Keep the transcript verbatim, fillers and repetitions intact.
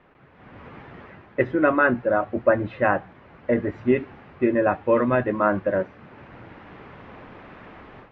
Es una mantra Upanishad, es decir, tiene la forma de mantras.